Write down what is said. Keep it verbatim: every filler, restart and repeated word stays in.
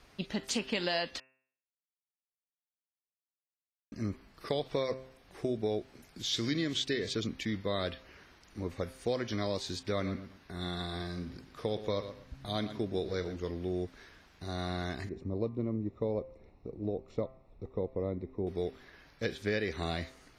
particular in copper, cobalt, selenium status isn't too bad. We've had forage analysis done and copper and cobalt levels are low. Uh, I think it's molybdenum you call it that locks up the copper and the cobalt. It's very high.